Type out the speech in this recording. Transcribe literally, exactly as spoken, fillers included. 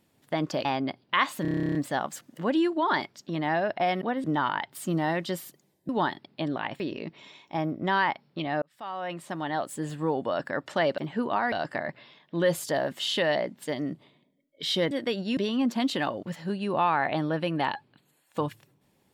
authentic and ask themselves, what do you want, you know, and what is not, you know, just you want in life for you, and not, you know, following someone else's rule book or playbook. And who are book or list of shoulds and should that you being intentional with who you are and living that fulfilled